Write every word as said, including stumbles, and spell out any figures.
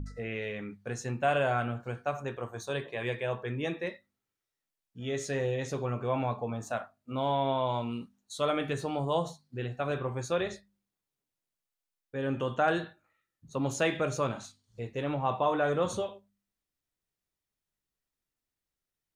eh, presentar a nuestro staff de profesores que había quedado pendiente, y es eh, eso con lo que vamos a comenzar. No solamente somos dos del staff de profesores, pero en total somos seis personas. Eh, tenemos a Paula Grosso,